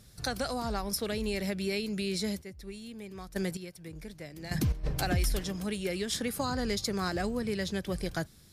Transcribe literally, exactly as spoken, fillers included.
قضاء على عنصرين إرهابيين بجهة التوي من معتمدية بن قردان. رئيس الجمهورية يشرف على الاجتماع الأول للجنة وثيقة